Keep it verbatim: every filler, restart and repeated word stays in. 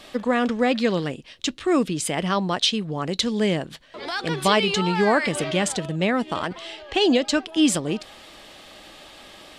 the ground regularly to prove, he said, how much he wanted to live. Welcome Invited to New, to New York as a guest of the marathon, Pena took easily